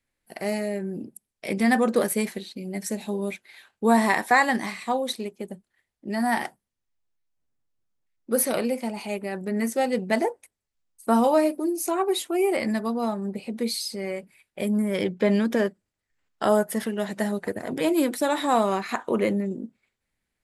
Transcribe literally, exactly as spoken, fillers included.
آمم، إن أنا برضه أسافر، يعني نفس الحوار، وه فعلًا هاحوّش لكده، إن أنا بُصّي هاقول لِك على حاجة، بالنسبة للبلد فهو هيكون صعب شوية، لإن بابا ما بيحبش آه، إن البنوتة آه تسافر لوحدها وكده، يعني بصراحة حقه، لإن